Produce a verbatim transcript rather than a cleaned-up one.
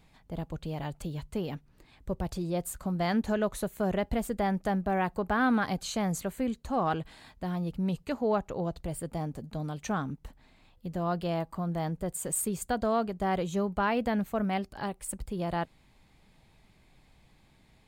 Det rapporterar T T. På partiets konvent höll också förre presidenten Barack Obama ett känslofyllt tal där han gick mycket hårt åt president Donald Trump. Idag är konventets sista dag där Joe Biden formellt accepterar